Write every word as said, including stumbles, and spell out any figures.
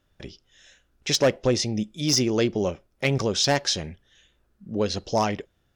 Just like placing the easy label of Anglo-Saxon was applied